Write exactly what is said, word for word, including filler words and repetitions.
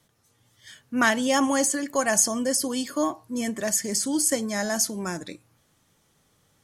María muestra el corazón de su Hijo, mientras Jesús señala a su madre.